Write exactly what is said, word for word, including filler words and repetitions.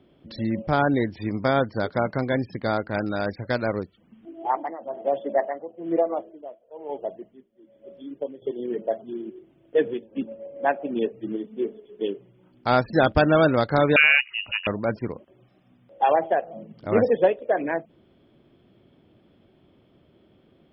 Pane dzimba dzakakanganisika kana chakadaro? Hapana zvakasvika tangotumira masida all over the district kuti information iwe but everything nothing has been received today. Asi hapana vanhu vakauya rubatsiro? Havashati. Zvaitika nhasi